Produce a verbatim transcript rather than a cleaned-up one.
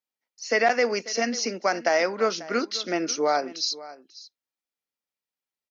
serà de vuit-cents cinquanta euros bruts mensuals.